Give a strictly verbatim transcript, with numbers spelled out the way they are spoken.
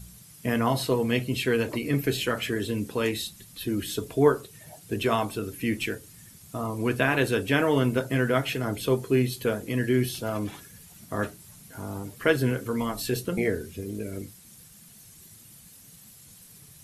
and also making sure that the infrastructure is in place to support the jobs of the future. Um, with that as a general in introduction, I'm so pleased to introduce um, our uh, president of Vermont System. Years, and um,